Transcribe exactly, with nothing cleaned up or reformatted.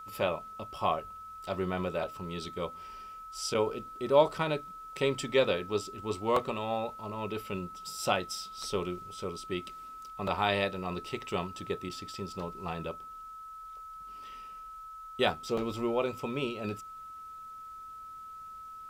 fell apart. I remember that from years ago. So it, it all kind of came together. It was it was work on all on all different sides, so to so to speak, on the hi-hat and on the kick drum to get these sixteenth note lined up. Yeah, so it was rewarding for me, and it's